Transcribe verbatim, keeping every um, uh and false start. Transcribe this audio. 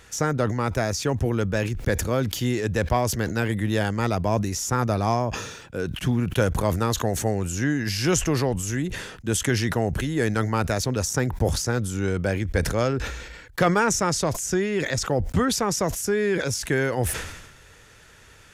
d'augmentation pour le baril de pétrole qui dépasse maintenant régulièrement la barre des cent dollars, euh, toute provenance confondue. Juste aujourd'hui, de ce que j'ai compris, il y a une augmentation de cinq pour cent du baril de pétrole. Comment s'en sortir? Est-ce qu'on peut s'en sortir? Est-ce qu'on...